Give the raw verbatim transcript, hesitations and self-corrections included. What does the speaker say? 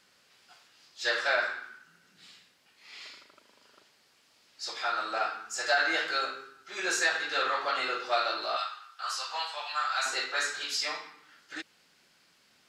Chers frères, subhanallah, c'est-à-dire que plus le serviteur reconnaît le droit d'Allah en se conformant à ses prescriptions,